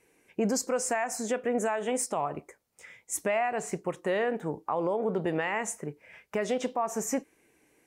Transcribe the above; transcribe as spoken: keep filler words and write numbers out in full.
e dos processos de aprendizagem histórica. Espera-se, portanto, ao longo do bimestre, que a gente possa se